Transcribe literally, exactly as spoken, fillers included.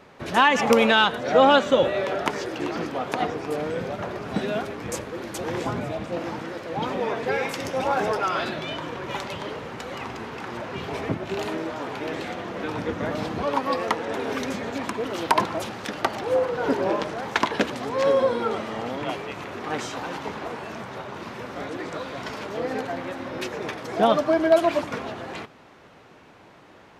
Nice, Karina. Go hustle. No pueden ver algo porque